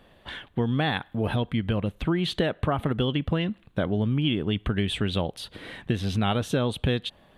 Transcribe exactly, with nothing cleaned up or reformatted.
where Matt will help you build a three-step profitability plan that will immediately produce results. This is not a sales pitch.